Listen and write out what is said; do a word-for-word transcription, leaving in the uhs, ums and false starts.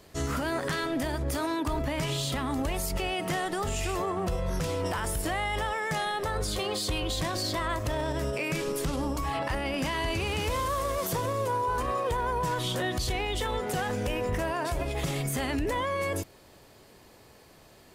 昏暗的灯光配上 whisky 的毒素，打碎了人们清醒设下的意图。哎呀咿呀，怎么忘了我是其中的一个，在每